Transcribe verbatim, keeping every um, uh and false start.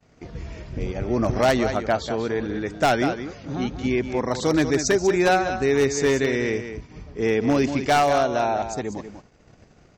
Eh, algunos rayos acá sobre el estadio y que por razones de seguridad debe ser eh, eh, modificada la ceremonia.